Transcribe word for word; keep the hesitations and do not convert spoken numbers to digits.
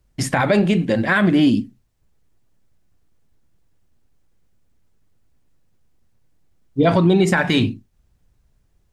تعبان جدا، اعمل ايه؟ بياخد مني ساعتين.